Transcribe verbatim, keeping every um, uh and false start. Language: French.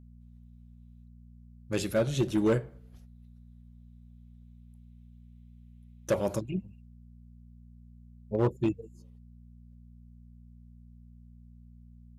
Bah j'ai perdu, j'ai dit ouais. T'as pas entendu? On refait.